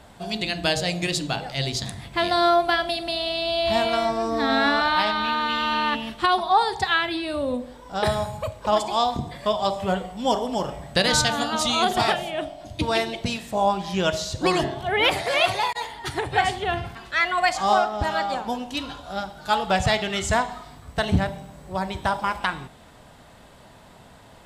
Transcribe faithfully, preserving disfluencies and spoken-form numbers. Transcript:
Mimin dengan bahasa Inggris Mbak Elisa. Hello Mbak Mimin. Hello. Hi. I'm Mimin. How old are you? Uh, how old? How old? Umur umur. Dari seventy-five. twenty-four years. Lulu. Really? Anu wes old uh, banget ya. Mungkin uh, kalau bahasa Indonesia terlihat wanita matang.